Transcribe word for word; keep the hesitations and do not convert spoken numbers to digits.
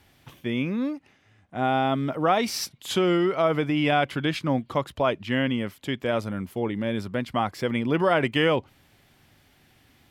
thing. Um, race two over the uh, traditional Cox Plate journey of two thousand forty metres, a benchmark seventy. Liberator Girl